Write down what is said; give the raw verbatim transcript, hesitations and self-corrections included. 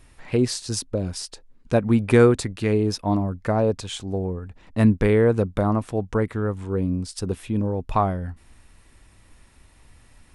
Haste is best, that we go to gaze on our Geatish lord, and bear the bountiful breaker of rings to the funeral pyre.